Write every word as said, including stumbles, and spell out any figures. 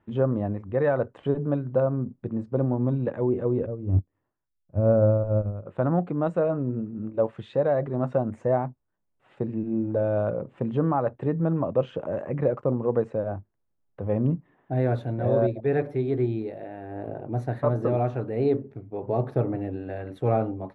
جيم يعني الجري على التريدميل ده بالنسبة لي ممل أوي أوي أوي يعني. آه فأنا ممكن مثلا لو في الشارع أجري مثلا ساعة. في ال- في الجيم على التريدميل ما أقدرش أجري أكتر من ربع ساعة. أنت فاهمني؟ ايوه، عشان هو آه بيجبرك تجري آه مثلا خمس دقايق ولا عشر دقايق ب- ب- باكتر من ال- السرعه المطلوبه.